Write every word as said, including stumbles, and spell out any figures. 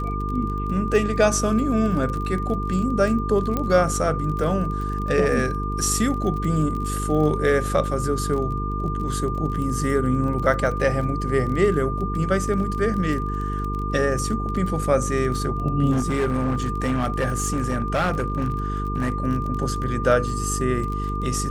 não tem ligação nenhuma, é porque cupim dá em todo lugar, sabe? Então, é, se o cupim for é, fazer o seu, o seu cupinzeiro em um lugar que a terra é muito vermelha, o cupim vai ser muito vermelho. É, se o cupim for fazer o seu cupinzeiro onde tem uma terra cinzentada, com, né, com, com possibilidade de ser esse